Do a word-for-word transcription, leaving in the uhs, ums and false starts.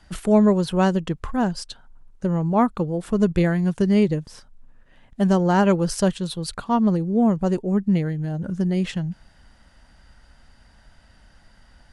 The former was rather depressed than remarkable for the bearing of the natives, and the latter was such as was commonly worn by the ordinary men of the nation.